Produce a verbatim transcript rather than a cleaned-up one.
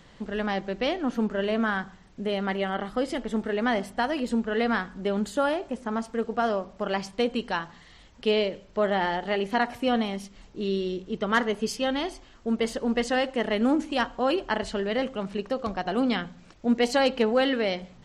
un problema del P P, no es un problema de Mariano Rajoy, sino que es un problema de Estado y es un problema de un P S O E que está más preocupado por la estética que por uh, realizar acciones y, y tomar decisiones, un, P S, un P S O E que renuncia hoy a resolver el conflicto con Cataluña, un P S O E que vuelve